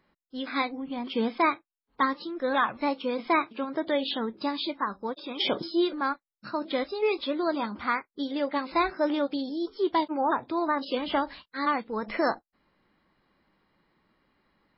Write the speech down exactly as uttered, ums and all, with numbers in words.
遗憾无缘决赛。巴钦格尔在决赛中的对手将是法国选手西蒙，后者今日直落两盘，以六比三和六比一击败摩尔多瓦选手阿尔伯特。